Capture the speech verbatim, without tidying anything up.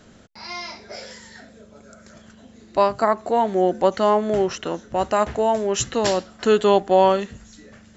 по какому потому что по такому что ты тупой